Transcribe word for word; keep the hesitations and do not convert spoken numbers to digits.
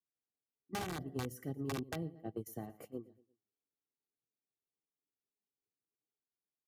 Nadie escarmienta en cabeza ajena.